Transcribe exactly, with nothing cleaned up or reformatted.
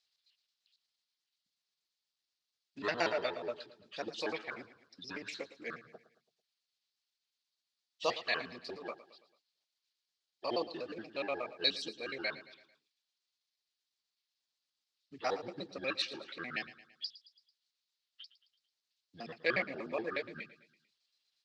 لا لا لا لا خلي صوتك يعني زي مش فاهم صح يعني تصور غلط يعني لا لا لا ليش صوت يعني يعني انت عارف انت مالكش في الكلام يعني انا بتكلم والله يا ابني